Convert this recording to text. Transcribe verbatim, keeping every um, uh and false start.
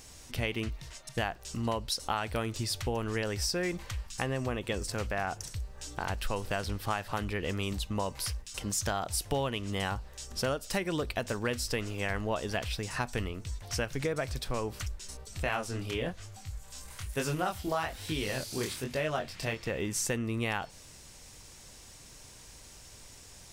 indicating that mobs are going to spawn really soon, and then when it gets to about uh, twelve thousand five hundred, it means mobs can start spawning now. So let's take a look at the redstone here and what is actually happening. So if we go back to twelve thousand here, there's enough light here which the daylight detector is sending out